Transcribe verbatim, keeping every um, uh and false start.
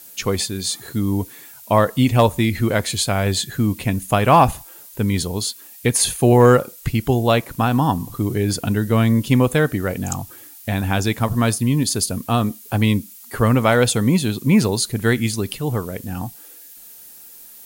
choices who are eat healthy, who exercise, who can fight off the measles. It's for people like my mom, who is undergoing chemotherapy right now and has a compromised immune system. Um, I mean, coronavirus or measles, measles could very easily kill her right now.